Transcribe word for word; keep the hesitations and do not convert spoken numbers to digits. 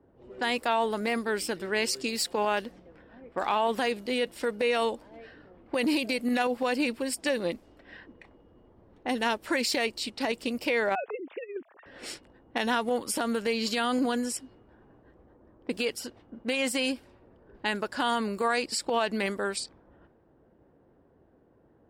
Thank all the members of the rescue squad for all they've did for Bill when he didn't know what he was doing. And I appreciate you taking care of him. And I want some of these young ones to get busy and become great squad members.